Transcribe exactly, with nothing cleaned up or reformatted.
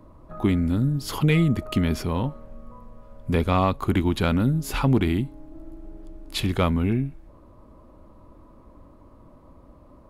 갖고 있는 선의 느낌에서 내가 그리고자 하는 사물의 질감을